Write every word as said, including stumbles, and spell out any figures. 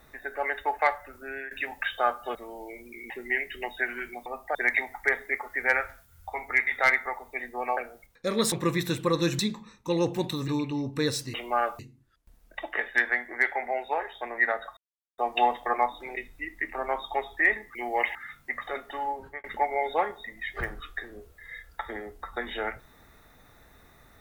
essencialmente com o facto de aquilo que está todo em tratamento não ser não ser aquilo que o P S D considera como prioritário para o Conselho de Dona Helena. A relação previstas para dois mil e vinte e cinco, qual é o ponto do, do P S D? O P S D vem ver com bons olhos, são novidades que são boas para o nosso município e para o nosso Conselho, e portanto vemos com bons olhos e esperemos que, que, que seja